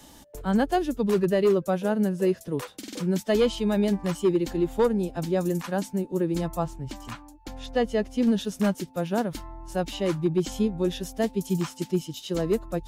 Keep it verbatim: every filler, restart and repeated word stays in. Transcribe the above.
Она также поблагодарила пожарных за их труд. В настоящий момент на севере Калифорнии объявлен красный уровень опасности. В штате активно шестнадцать пожаров, сообщает би би си, больше ста пятидесяти тысяч человек покинули